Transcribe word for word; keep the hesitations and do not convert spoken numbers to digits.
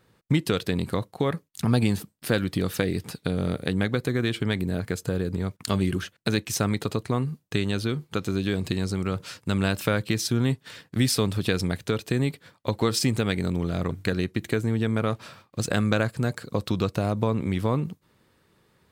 Mi történik akkor, ha megint felüti a fejét egy megbetegedés, vagy megint elkezd terjedni a, a vírus? Ez egy kiszámíthatatlan tényező, tehát ez egy olyan tényező, amiről nem lehet felkészülni, viszont hogyha ez megtörténik, akkor szinte megint a nulláról kell építkezni, ugye, mert a, az embereknek a tudatában mi van?